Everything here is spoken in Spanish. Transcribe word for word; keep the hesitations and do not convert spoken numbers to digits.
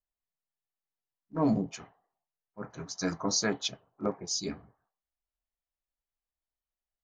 No mucho, porque usted cosecha lo que siembra.